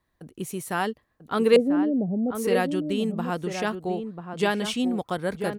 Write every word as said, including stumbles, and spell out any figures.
اسی سال انگریزوں نے محمد سراج الدین بہادر شاہ کو جانشین مقرر کر